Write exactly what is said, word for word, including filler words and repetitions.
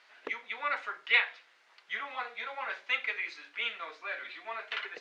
You you want to forget. You don't want you don't want to think of these as being those letters. You want to think of this